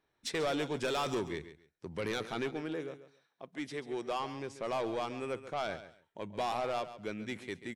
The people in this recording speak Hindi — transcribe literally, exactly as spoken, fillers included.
पीछे वाले को जला दोगे तो बढ़िया खाने को मिलेगा। अब पीछे गोदाम में सड़ा हुआ अन्न रखा है और बाहर आप गंदी खेती